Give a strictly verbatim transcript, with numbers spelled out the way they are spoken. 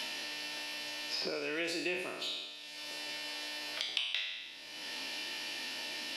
So there is a difference.